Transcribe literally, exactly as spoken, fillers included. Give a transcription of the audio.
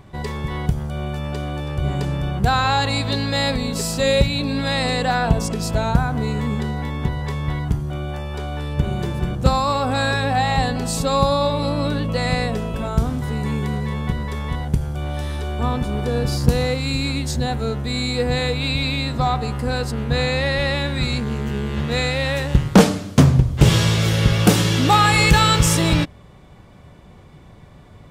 Not even Mary Satan red eyes can stop me. Even though her hand's so damn comfy, onto the stage, never behave, all because of Mary, Mary.